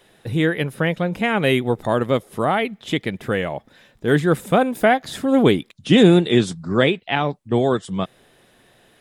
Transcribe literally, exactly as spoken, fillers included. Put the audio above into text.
Here in Franklin County, we're part of a fried chicken trail. There's your fun facts for the week. June is Great Outdoors Month.